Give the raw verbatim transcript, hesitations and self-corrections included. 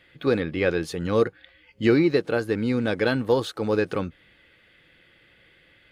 en el día del Señor, y oí detrás de mí una gran voz como de trompeta.